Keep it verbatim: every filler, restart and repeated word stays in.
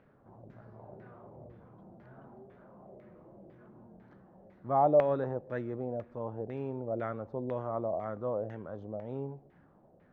و علی آله الطیبین الطاهرین و لعنت الله علی اعدائهم اجمعین.